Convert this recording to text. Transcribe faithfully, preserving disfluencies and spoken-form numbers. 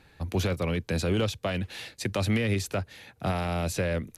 pusertanut itteensä ylöspäin. Sitten taas miehistä ää, se